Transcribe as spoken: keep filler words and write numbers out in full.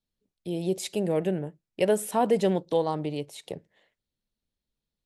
Eee, yetişkin gördün mü? Ya da sadece mutlu olan bir yetişkin.